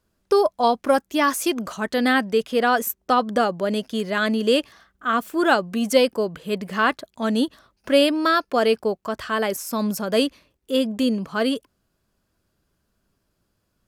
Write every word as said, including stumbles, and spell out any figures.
कस्तो अप्रत्याशित घटना देखेर स्तब्ध बनेकी रानीले आफू र विजयको भेटघाट अनि प्रेममा परेको कथालाई सम्झँदै एक दिनभरि